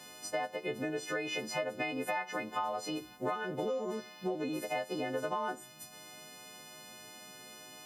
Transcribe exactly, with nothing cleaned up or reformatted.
that the administration's head of manufacturing policy, Ron Bloom, will leave at the end of the month.